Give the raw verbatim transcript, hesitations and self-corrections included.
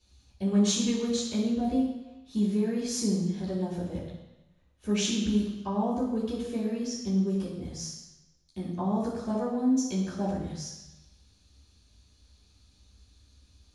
And when she bewitched anybody, he very soon had enough of it, for she beat all the wicked fairies in wickedness, and all the clever ones in cleverness.